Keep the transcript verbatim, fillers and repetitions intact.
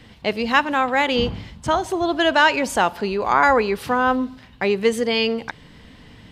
If you haven't already, tell us a little bit about yourself, who you are, where you're from, are you visiting?